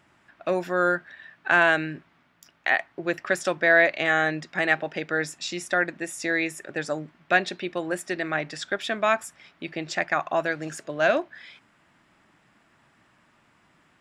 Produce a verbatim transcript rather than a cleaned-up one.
over um, at, with Crystal Barrett and Pineapple Papers. She started this series. There's a bunch of people listed in my description box. You can check out all their links below.